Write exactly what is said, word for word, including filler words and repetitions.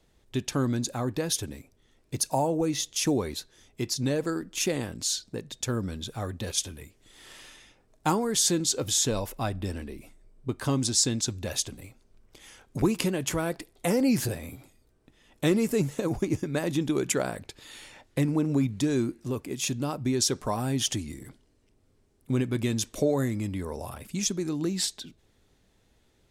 determines our destiny. It's always choice. It's never chance that determines our destiny. Our sense of self-identity becomes a sense of destiny. We can attract anything, anything that we imagine to attract. And when we do, look, it should not be a surprise to you when it begins pouring into your life. You should be the least